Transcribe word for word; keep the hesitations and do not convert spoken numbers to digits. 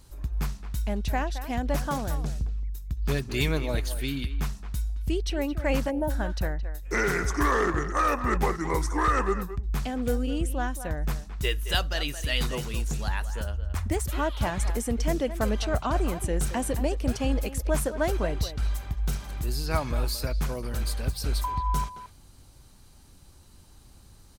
and Trash Panda Colin. That demon likes feet. Featuring Craven the Hunter. Hey, it's Craven! Everybody loves Craven! And Louise Lasser. Did somebody say Louise Lasser? This podcast is intended for mature audiences as it may contain explicit language. This is how most stepbrother and stepsister